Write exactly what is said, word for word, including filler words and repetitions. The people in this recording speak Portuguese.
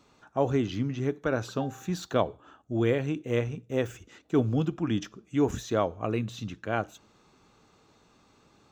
ao regime de recuperação fiscal, o R R F, que o mundo político e oficial, além de sindicatos,